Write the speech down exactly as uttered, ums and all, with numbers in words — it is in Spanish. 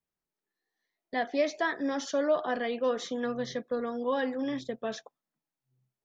La fiesta no sólo arraigó, sino que se prolongó al lunes de Pascua.